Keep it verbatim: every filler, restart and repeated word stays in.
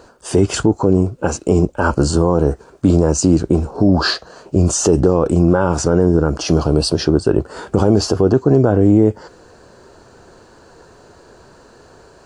فکر بکنیم از این ابزار بی‌نظیر، این هوش، این صدا، این مغز، من نمیدونم چی میخوایم اسمشو بذاریم، میخوایم استفاده کنیم برای